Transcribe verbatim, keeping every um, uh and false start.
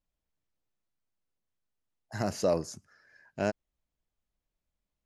Sağ olasın.